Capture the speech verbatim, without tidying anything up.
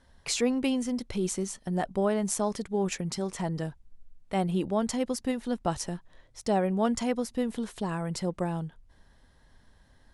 String beans into pieces and let boil in salted water until tender. Then heat one tablespoonful of butter, stir in one tablespoonful of flour until brown.